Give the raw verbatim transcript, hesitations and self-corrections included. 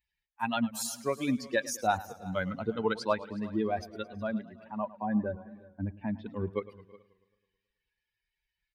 And I'm struggling to get staff at the moment. I don't know what it's like in the U S, but at the moment you cannot find a, an accountant or a bookkeeper.